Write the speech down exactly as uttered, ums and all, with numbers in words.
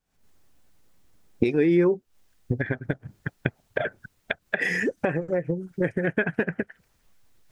Chị người yêu.